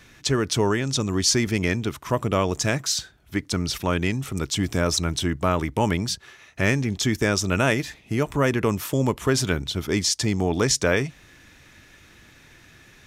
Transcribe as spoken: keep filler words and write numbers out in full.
Territorians on the receiving end of crocodile attacks, victims flown in from the two thousand two Bali bombings, and in two thousand eight he operated on former President of East Timor-Leste,